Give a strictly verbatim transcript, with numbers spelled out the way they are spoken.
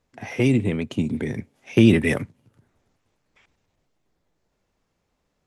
I hated him in Kingpin. Hated him.